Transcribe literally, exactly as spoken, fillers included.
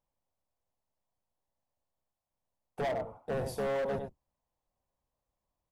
Claro, eso es